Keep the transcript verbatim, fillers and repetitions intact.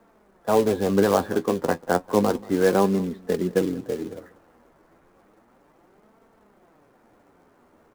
Al desembre va ser contractat com a arxiver al Ministeri de l'Interior.